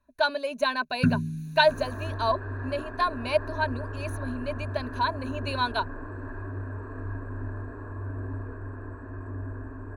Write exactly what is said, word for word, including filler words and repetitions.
ਕੰਮ ਲਈ ਜਾਣਾ ਪਏਗਾ! ਕੱਲ੍ਹ ਜਲਦੀ ਆਓ ਨਹੀਂ ਤਾਂ ਮੈਂ ਤੁਹਾਨੂੰ ਇਸ ਮਹੀਨੇ ਦੀ ਤਨਖਾਹ ਨਹੀਂ ਦੇਵਾਂਗਾ।